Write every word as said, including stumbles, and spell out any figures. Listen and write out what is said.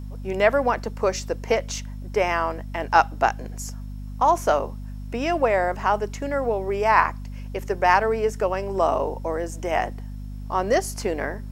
You never want to push the pitch, down, and up buttons. Also, be aware of how the tuner will react if the battery is going low or is dead. On this tuner,